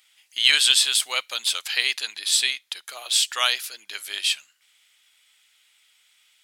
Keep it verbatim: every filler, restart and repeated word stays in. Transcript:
He uses his weapons of hate and deceit to cause strife and division.